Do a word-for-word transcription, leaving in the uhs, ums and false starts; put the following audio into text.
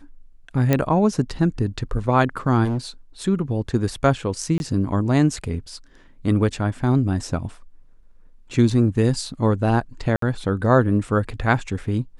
I had always attempted to provide crimes suitable to the special season or landscapes in which I found myself. Choosing this or that terrace or garden for a catastrophe,